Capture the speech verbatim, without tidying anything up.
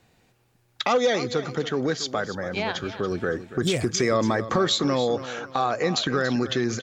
Oh, yeah, he oh, took yeah, a picture with Spider-Man, yeah. which was really great, which yeah. you can see on my personal uh, Instagram, which is